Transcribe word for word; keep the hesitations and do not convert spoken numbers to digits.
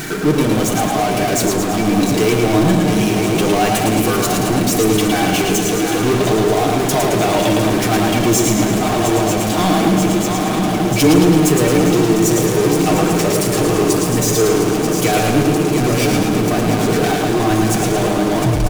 Whipping Listen Out podcast is reviewing day one, July twenty-first, stage matches. We have a lot to talk about, and we're trying to do this in a lot of time. Joining me today is our trusted co-host, Mister Gavin Gresham, fighting for that Lions one on one.